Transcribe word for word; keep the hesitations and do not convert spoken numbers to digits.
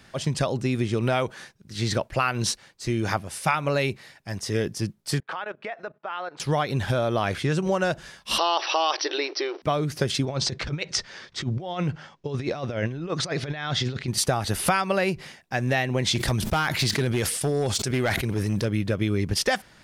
Watching Total Divas, you'll know she's got plans to have a family and to, to, to kind of get the balance right in her life. She doesn't want to half-heartedly do both, so she wants to commit to one or the other. And it looks like for now she's looking to start a family, and then when she comes back, she's going to be a force to be reckoned with in W W E. But Steph